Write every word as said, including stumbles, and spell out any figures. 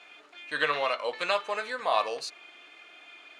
You're going to want to open up one of your models,